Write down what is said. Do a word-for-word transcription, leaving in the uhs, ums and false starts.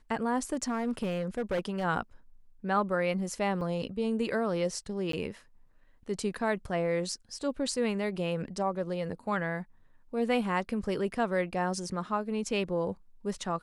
At last the time came for breaking up, Melbury and his family being the earliest to leave, the two card players still pursuing their game doggedly in the corner, where they had completely covered Giles's mahogany table with chalk